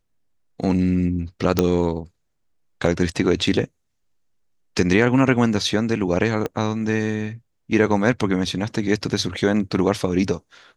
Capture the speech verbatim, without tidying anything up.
un plato característico de Chile. ¿Tendría alguna recomendación de lugares a, a donde ir a comer? Porque mencionaste que esto te surgió en tu lugar favorito.